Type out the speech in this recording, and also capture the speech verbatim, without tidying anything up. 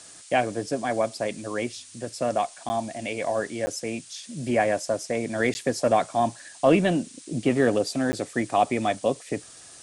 Yeah, visit my website, naresh vitsa dot com, N A R E S H V I S S A, naresh vitsa dot com. I'll even give your listeners a free copy of my book,